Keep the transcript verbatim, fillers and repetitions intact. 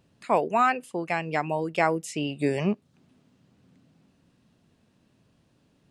銅灣附近有無幼稚園？